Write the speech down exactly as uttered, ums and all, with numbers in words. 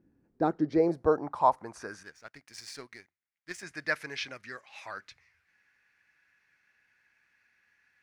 Doctor James Burton Kaufman says this. I think this is so good. This is the definition of your heart.